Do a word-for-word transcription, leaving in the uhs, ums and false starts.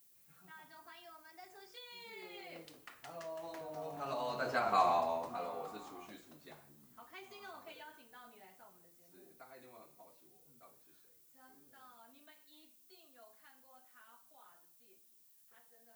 大众欢迎我们的储蓄。Hello， Hello， 大家好 ，Hello， 我是储蓄楚嘉义。好开心哦，我可以邀请到你来上我们的节目。是，大家一定会很好奇我到底是谁。真的，你们一定有看过他画的电影，他真的